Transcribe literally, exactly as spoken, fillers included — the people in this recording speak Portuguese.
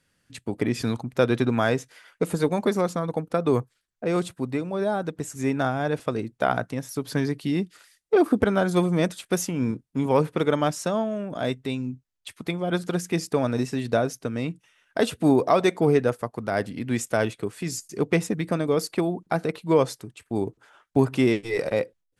tipo, eu cresci no computador e tudo mais, eu ia fazer alguma coisa relacionada ao computador. Aí eu, tipo, dei uma olhada, pesquisei na área, falei, tá, tem essas opções aqui. Eu fui para análise de desenvolvimento, tipo assim, envolve programação, aí tem, tipo, tem várias outras questões, analista de dados também. Aí, tipo, ao decorrer da faculdade e do estágio que eu fiz, eu percebi que é um negócio que eu até que gosto, tipo, porque é,